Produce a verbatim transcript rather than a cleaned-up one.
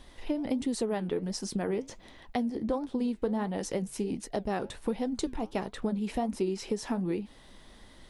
him into surrender, Missus Marriott, and don't leave bananas and seeds about for him to peck at when he fancies he's hungry.